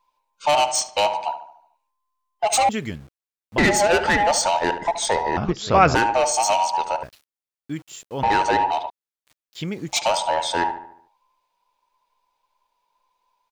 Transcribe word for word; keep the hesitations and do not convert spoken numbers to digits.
Üçüncü gün. Bazen. Üç, on. Kimi üç.